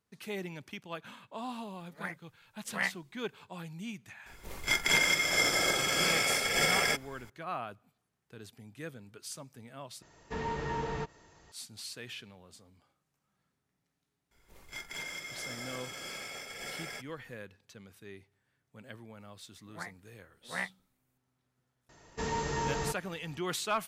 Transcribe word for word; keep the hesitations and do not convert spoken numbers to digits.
intoxicating, and people are like, oh, I've got to go. That sounds so good. Oh, I need that. It's not the word of God that has been given, but something else. Sensationalism. He's saying, no, keep your head, Timothy, when everyone else is losing theirs. Then, secondly, endure suffering.